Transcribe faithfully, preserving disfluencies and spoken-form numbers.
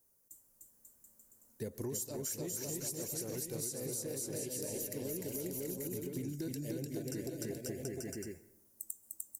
Der Brustabschnitt auf der rechten Seite leicht aufgewölbt und bildet einen Buckel.